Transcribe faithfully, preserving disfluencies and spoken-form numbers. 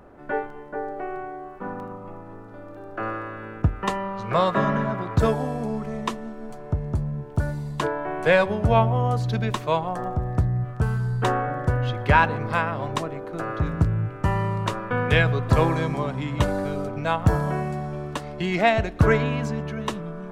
His mother never told him there were wars to be fought. She got him high on what he could do, never told him what he could not. He had a crazy dream